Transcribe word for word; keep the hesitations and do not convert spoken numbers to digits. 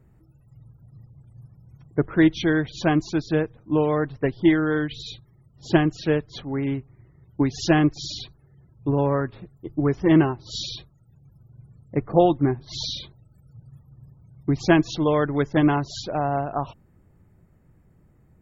The preacher senses it, Lord. The hearers sense it. We, we sense, Lord, within us a coldness. We sense, Lord, within us uh, a